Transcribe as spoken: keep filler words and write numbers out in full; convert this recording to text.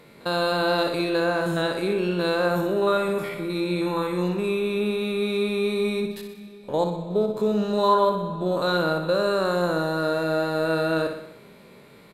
لا إله إلا هو يحيي ويميت ربكم ورب آبائكم